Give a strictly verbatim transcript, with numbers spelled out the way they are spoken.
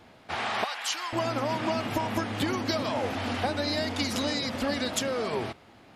A two-run home run for Verdugo, and the Yankees lead three to two.